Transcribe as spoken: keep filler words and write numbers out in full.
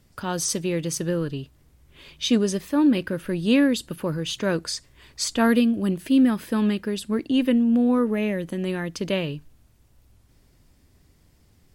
caused severe disability. She was a filmmaker for years before her strokes, starting when female filmmakers were even more rare than they are today.